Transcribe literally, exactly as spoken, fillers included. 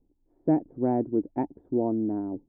Stat Rad with X one now.